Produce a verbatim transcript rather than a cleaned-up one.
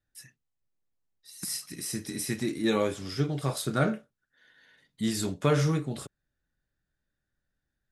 C'était, c'était, c'était- et alors ils ont joué contre Arsenal, ils ont pas joué contre